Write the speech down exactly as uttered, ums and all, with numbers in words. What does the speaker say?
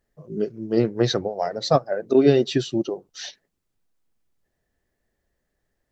没没没什么玩的，上海人都愿意去苏州。